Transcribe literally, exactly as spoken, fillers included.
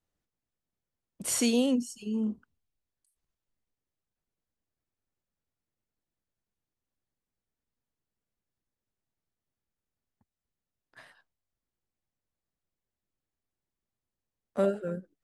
Sim, sim. Aham.